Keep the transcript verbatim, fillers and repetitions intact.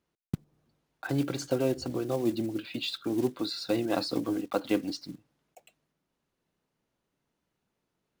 Они представляют собой новую демографическую группу со своими особыми потребностями.